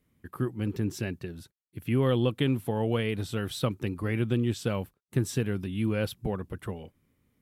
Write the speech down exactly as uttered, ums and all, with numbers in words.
recruitment incentives. If you are looking for a way to serve something greater than yourself, consider the U S Border Patrol.